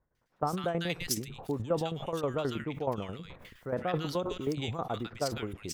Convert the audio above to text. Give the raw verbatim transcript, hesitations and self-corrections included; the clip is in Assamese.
চান ডাইনেষ্টি সূৰ্য বংশৰ ৰজা ঋতুপৰ্ণই ত্ৰেতা যুগত এই গুহা আৱিষ্কাৰ কৰিছিল।